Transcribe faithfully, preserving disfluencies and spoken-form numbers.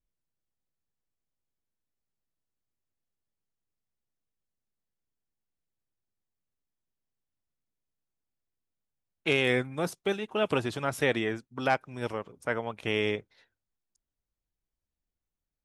Eh, no es película, pero sí es una serie, es Black Mirror. O sea, como que